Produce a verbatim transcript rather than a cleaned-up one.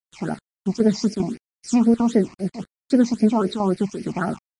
好的，你这个事情几乎都是这个事情到了之后就解决掉了。